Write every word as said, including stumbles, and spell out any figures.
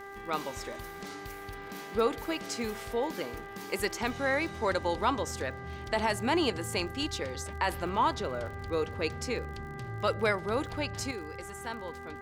rumble strip. Roadquake two Folding is a temporary portable rumble strip that has many of the same features as the modular Roadquake two, but where Roadquake two is assembled from